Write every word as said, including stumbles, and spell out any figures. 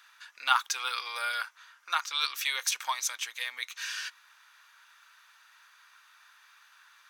knocked a little, uh, knocked a little few extra points on your game week.